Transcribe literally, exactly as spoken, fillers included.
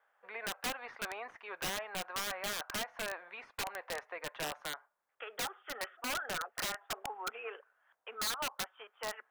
Bili na prvi slovenski oddaji na dva ja. Kaj se vi spomnite iz tega časa? Kaj dosti se ne spomnim, kaj smo govorili. Imamo pa sicer